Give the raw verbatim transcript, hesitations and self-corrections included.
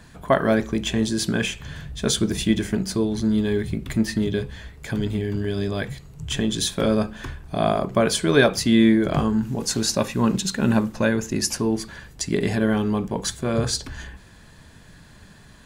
quite radically change this mesh just with a few different tools, and you know we can continue to come in here and really like change this further, uh, but it's really up to you um, what sort of stuff you want. Just go and have a play with these tools to get your head around Mudbox first.